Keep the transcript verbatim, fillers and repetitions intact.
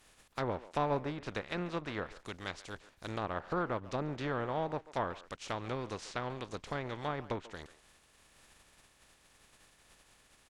I will follow thee to the ends of the earth, good master, and not a herd of dun deer in all the forest but shall know the sound of the twang of my bowstring.